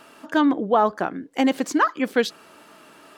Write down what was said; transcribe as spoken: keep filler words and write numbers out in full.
Welcome, welcome. And if it's not your first